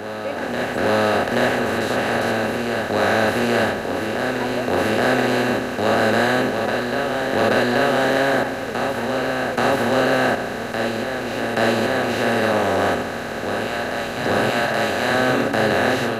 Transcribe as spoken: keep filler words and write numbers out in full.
وعافية وبأمن وأمان وبلغنا أفضل أيام شهر رمضان وهي أيام العشر